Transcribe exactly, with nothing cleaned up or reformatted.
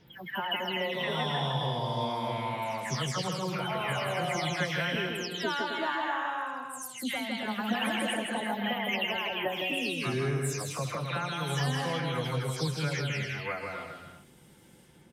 Sto trattando con un foglio come se fosse la